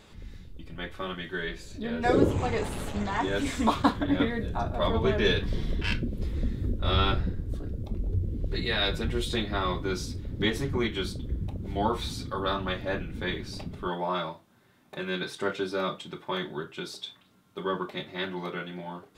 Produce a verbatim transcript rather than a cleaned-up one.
You can make fun of me, Grace. Your yes. nose like it smacked yes. you. Yep, it probably did. Uh, but yeah, it's interesting how this basically just morphs around my head and face for a while, and then it stretches out to the point where it just the rubber can't handle it anymore.